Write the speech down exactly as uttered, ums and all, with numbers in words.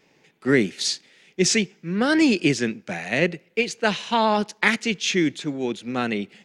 griefs. You see, money isn't bad. It's the heart attitude towards money